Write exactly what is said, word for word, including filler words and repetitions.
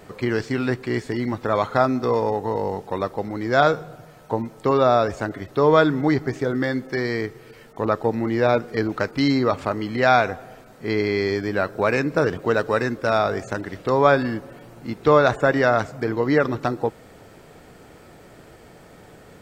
Quiero decirles que seguimos trabajando con la comunidad, con toda de San Cristóbal, muy especialmente con la comunidad educativa, familiar eh, de la cuarenta, de la Escuela cuarenta de San Cristóbal, y todas las áreas del gobierno están